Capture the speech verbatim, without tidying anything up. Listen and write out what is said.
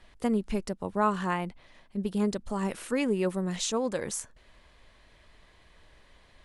Then he picked up a rawhide and began to ply it freely over my shoulders.